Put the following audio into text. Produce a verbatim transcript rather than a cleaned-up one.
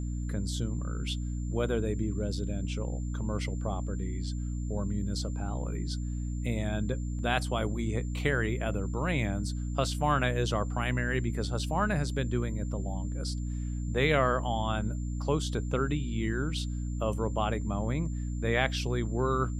consumers, whether they be residential, commercial properties, or municipalities. And that's why we carry other brands. Husqvarna is our primary because Husqvarna has been doing it the longest. They are on close to thirty years of robotic mowing. They actually were